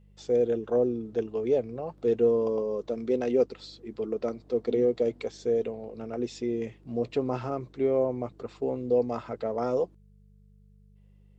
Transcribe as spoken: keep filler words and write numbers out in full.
hacer el rol del gobierno, pero también hay otros, y por lo tanto creo que hay que hacer un análisis mucho más amplio, más profundo, más acabado,